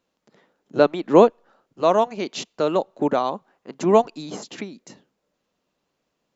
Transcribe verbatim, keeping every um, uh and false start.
Lermit Road Lorong H Telok Kurau and Jurong East Street